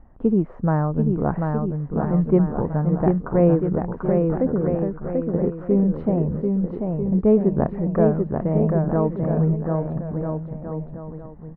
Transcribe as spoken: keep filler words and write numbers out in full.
Kitty smiled and blushed smiled and, and dimpled under that grave that grave prettily, but it soon changed, soon changed, and David let her go, saying indulgently, indulgently, indulgently.